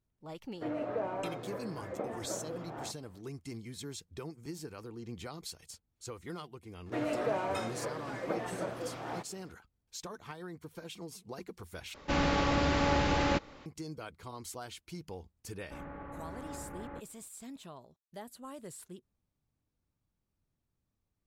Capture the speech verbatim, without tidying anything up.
like me. In a given month, over seventy percent of LinkedIn users don't visit other leading job sites. So if you're not looking on LinkedIn, you'll miss out on great candidates like Sandra. Start hiring professionals like a professional. LinkedIn.com slash people today. Quality sleep is essential. That's why the Sleep...